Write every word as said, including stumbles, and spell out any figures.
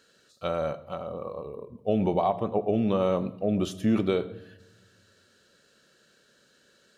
uh, uh, onbewapend, on, uh, onbestuurde